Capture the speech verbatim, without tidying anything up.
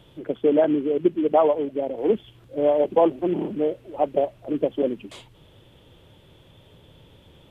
inkastoo laamiga dhib iyo dhaawac uu gaaro culus bool xun hadda arrintaas waa la jooga